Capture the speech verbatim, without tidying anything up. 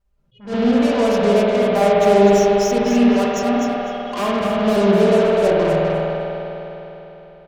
The movie was directed by Joel Sidney Watson and Melville Webber.